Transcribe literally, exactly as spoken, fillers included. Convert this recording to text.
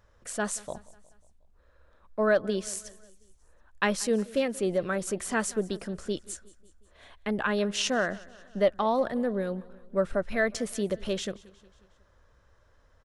successful. Or at least, I soon fancied that my success would be complete, and I am sure that all in the room were prepared to see the patient